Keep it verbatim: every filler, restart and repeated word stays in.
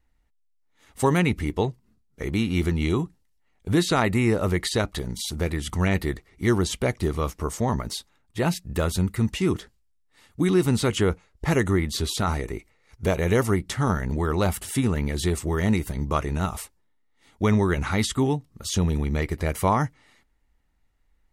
For many people, maybe even you, this idea of acceptance that is granted irrespective of performance just doesn't compute. We live in such a pedigreed society that at every turn we're left feeling as if we're anything but enough. When we're in high school, assuming we make it that far,